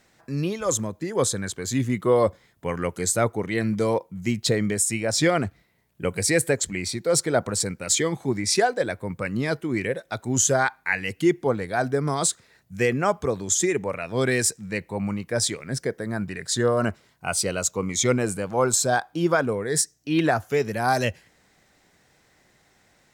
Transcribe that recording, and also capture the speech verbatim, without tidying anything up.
ni los motivos en específico por lo que está ocurriendo dicha investigación. Lo que sí está explícito es que la presentación judicial de la compañía Twitter acusa al equipo legal de Musk de no producir borradores de comunicaciones que tengan dirección hacia las comisiones de bolsa y valores y la federal